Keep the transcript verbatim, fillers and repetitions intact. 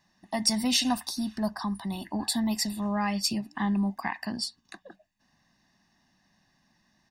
A division of Keebler Company also makes a variety of animal crackers.